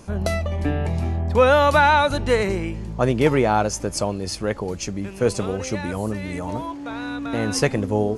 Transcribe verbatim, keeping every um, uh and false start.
twelve hours a day. I think every artist that's on this record should be, first of all, should be honoured to be on it, and second of all,